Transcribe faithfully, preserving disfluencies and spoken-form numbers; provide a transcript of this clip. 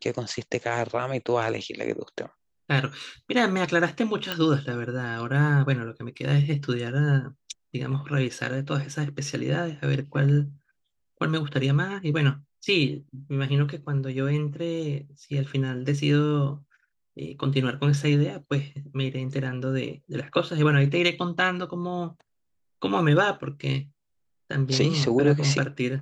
qué consiste cada rama y tú vas a elegir la que te guste más. Claro. Mira, me aclaraste muchas dudas, la verdad. Ahora, bueno, lo que me queda es estudiar, ah, digamos, revisar de todas esas especialidades, a ver cuál, cuál me gustaría más. Y bueno, sí, me imagino que cuando yo entre, si al final decido eh, continuar con esa idea, pues me iré enterando de, de las cosas. Y bueno, ahí te iré contando cómo, cómo me va, porque Sí, también seguro para que sí. compartir